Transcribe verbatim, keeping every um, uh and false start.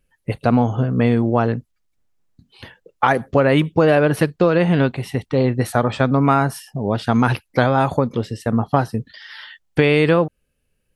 estamos eh, medio igual. Hay- por ahí puede haber sectores en los que se esté desarrollando más o haya más trabajo, entonces sea más fácil. Pero